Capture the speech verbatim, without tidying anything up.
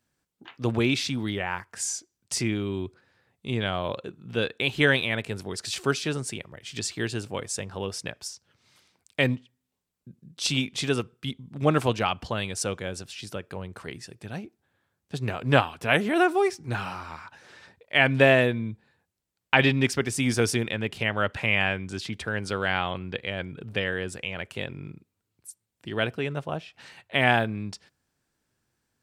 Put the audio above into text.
the way she reacts to, you know, the hearing Anakin's voice, because first she doesn't see him, right? She just hears his voice saying "Hello, Snips," and she she does a be- wonderful job playing Ahsoka as if she's like going crazy. Like, did I? There's no no. Did I hear that voice? Nah. And then I didn't expect to see you so soon, and the camera pans as she turns around, and there is Anakin, theoretically in the flesh, and